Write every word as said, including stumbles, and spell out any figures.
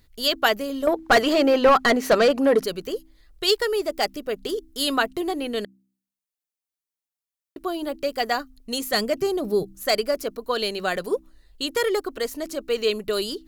ఏ పదేళ్ళో, పదిహేనేళ్ళో అని సమయజ్ఞుడు చెబితే, పీకమీద కత్తిపెట్టి ఈ మట్టున నిన్ను పోయినట్టే కదా నీ సంగతే నువ్వు సరిగా చెప్పుకోలేనివాడవు ఇతరులకు ప్రశ్న చెప్పేదేమిటోయి?